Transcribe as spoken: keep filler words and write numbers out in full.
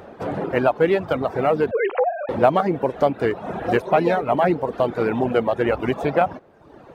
en la Feria Internacional de la más importante de España, la más importante del mundo en materia turística.